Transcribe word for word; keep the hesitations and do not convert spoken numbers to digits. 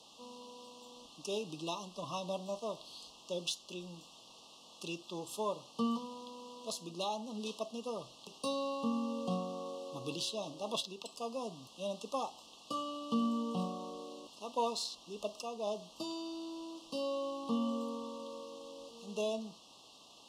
Okay, biglaan tong hammer na to. Third string, three, two, four. Tapos biglaan ang lipat nito. Mabilis yan. Tapos lipat kagad. Yan ang tipa. Tapos lipat kagad. And then